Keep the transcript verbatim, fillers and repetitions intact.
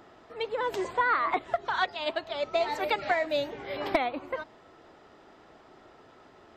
Mickey Mouse is fat. Okay, okay, thanks for confirming. Okay.